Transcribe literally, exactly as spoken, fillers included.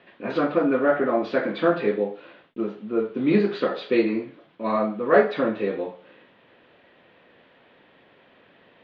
And as I'm putting the record on the second turntable, the, the, the music starts fading on the right turntable.